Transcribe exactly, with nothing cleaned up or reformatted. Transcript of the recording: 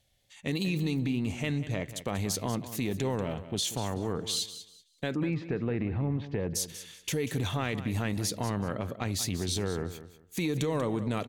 An evening being henpecked by his Aunt Theodora was far worse. At least at Lady Homestead's, Trey could hide behind his armor of icy reserve. Theodora would not